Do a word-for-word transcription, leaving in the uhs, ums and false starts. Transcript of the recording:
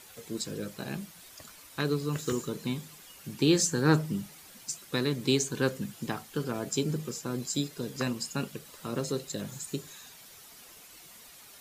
पूछा जाता है। आइए दोस्तों हम शुरू करते हैं। देश रत्न, पहले देश रत्न डॉक्टर राजेंद्र प्रसाद जी का जन्म सन अठारह सौ चौरासी